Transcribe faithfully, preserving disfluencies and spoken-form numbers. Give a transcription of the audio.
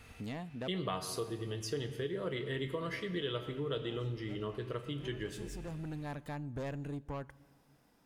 In basso, di dimensioni inferiori, è riconoscibile la figura di Longino che trafigge Gesù. Sudah mendengarkan Bern Report